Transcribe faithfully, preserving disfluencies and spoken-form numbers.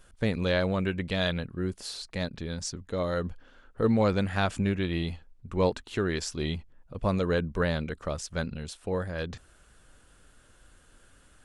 Faintly I wondered again at Ruth's scantiness of garb. Her more than half nudity dwelt curiously upon the red brand across Ventnor's forehead.